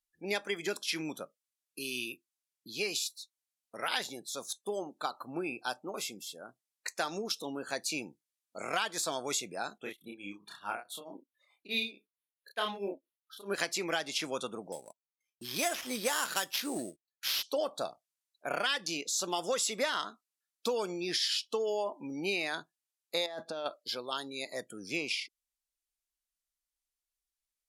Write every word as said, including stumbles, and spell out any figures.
меня приведет к чему-то. И есть разница в том, как мы относимся к тому, что мы хотим ради самого себя, то есть и к тому, что мы хотим ради чего-то другого. Если я хочу что-то ради самого себя, то ничто мне это желание, эту вещь